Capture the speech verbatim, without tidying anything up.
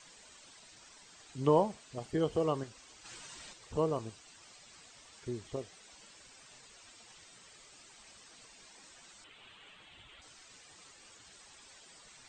No, ha sido solo a mí. Solo a mí. Sí, solo.